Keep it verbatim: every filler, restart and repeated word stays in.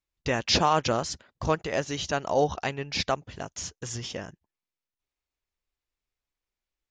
der Chargers konnte er sich dann auch einen Stammplatz sichern.